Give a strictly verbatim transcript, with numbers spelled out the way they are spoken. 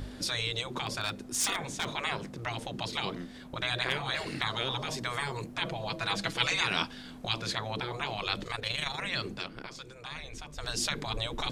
så är Newcastle ett sensationellt bra fotbollslag. Och det är det här har gjort där. Alla bara sitter och väntar på att det där ska fallera och att det ska gå åt andra hållet. Men det gör det ju inte. Alltså, den där insatsen visar ju på att Newcastle